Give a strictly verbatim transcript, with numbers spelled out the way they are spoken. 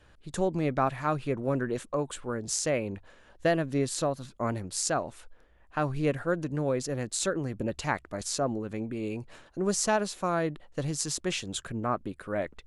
He told me about how he had wondered if Oakes were insane, then of the assault on himself, how he had heard the noise and had certainly been attacked by some living being, and was satisfied that his suspicions could not be correct.